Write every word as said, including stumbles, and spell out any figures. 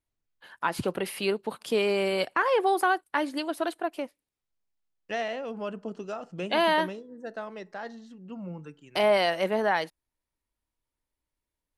Acho que eu prefiro porque. Ah, eu vou usar as línguas todas pra quê? É, eu moro em Portugal, se bem que aqui É, também já tá uma metade de- do mundo aqui, né? é, é verdade.